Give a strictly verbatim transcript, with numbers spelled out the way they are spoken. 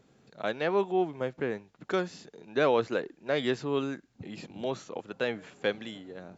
I never go with my friend because that was like nine years old is most of the time with family ya